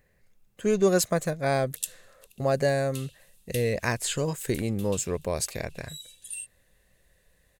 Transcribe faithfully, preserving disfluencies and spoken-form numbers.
توی دو قسمت قبل اومدم اطراف این موضوع رو باز کردم.